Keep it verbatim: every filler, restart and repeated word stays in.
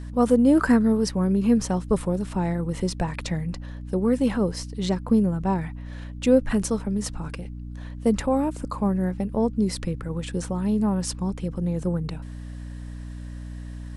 While the newcomer was warming himself before the fire with his back turned, the worthy host, Jacquin Labarre, drew a pencil from his pocket, then tore off the corner of an old newspaper which was lying on a small table near the window.